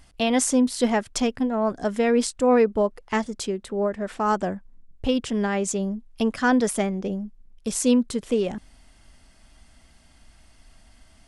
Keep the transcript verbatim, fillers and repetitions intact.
Anna seems to have taken on a very storybook attitude toward her father, patronizing and condescending, it seemed to Thea.